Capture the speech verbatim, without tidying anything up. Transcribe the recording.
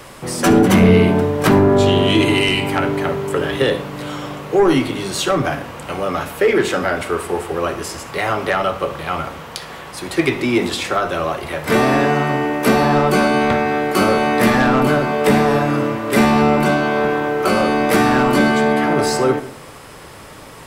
C, G, kind of, kind of for that hit. Or you could use a strum pattern. And one of my favorite strum patterns for a four four like this is down, down, up, up, down, up. So we took a D and just tried that a lot. You'd have down, down, up, up, down, up, down, down, up, down. Kind of a slow.